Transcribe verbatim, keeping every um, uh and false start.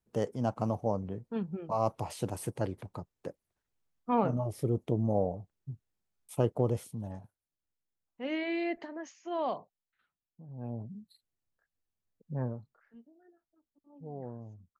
て田舎の方にうんうん。バーッと走らせたりとかって、あはの、するともう最高ですね。い。ええ、楽しそう。うん、ね、車の方がいいな。もう